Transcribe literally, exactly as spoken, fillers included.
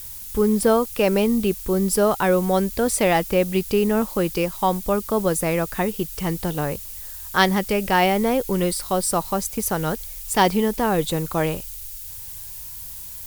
পুঞ্জ, Cayman দ্বীপপুঞ্জ আৰু মণ্টচেৰাটে ব্ৰিটেইনৰ সৈতে সম্পৰ্ক বজাই ৰখাৰ সিদ্ধান্ত লয়, আনহাতে গায়ানাই ঊনৈছ শ ছষষ্ঠি চনত স্বাধীনতা অৰ্জন কৰে।